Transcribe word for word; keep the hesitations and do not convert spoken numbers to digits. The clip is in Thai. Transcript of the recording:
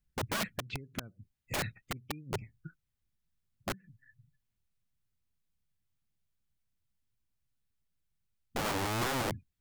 เป็นทริปแบบอีติ้ง